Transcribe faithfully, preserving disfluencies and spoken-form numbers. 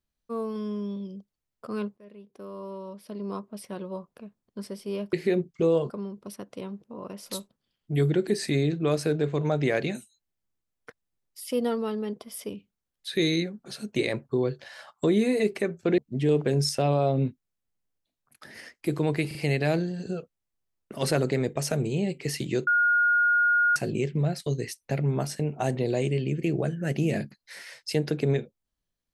Con, con el perrito salimos a pasear al bosque. No sé si es Por ejemplo, como un pasatiempo o eso. yo creo que sí, lo haces de forma diaria. Sí, normalmente sí. Sí, pasa tiempo igual. Oye, es que por- yo pensaba que como que en general, o sea, lo que me pasa a mí es que si yo salir más o de estar más en, en el aire libre, igual lo haría. Siento que me,